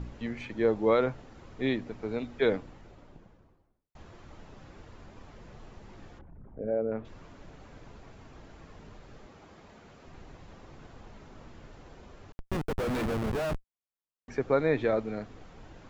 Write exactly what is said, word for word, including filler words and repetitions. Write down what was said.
Eu cheguei agora. Ei, tá fazendo o quê? É, né? Tá planejando já? Tem que ser planejado, né?